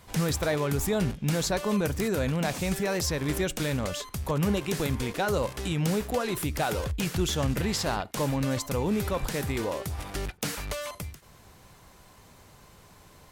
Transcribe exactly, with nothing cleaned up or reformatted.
Nuestra evolución nos ha convertido en una agencia de servicios plenos, con un equipo implicado y muy cualificado, y tu sonrisa como nuestro único objetivo.